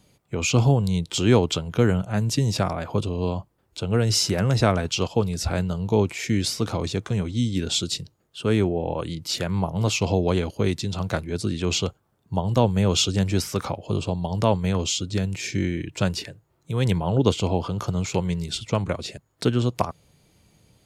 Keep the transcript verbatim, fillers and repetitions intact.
有时候你只有整个人安静下来，或者说整个人闲了下来之后，你才能够去思考一些更有意义的事情。所以我以前忙的时候，我也会经常感觉自己就是忙到没有时间去思考，或者说忙到没有时间去赚钱。因为你忙碌的时候很可能说明你是赚不了钱，这就是打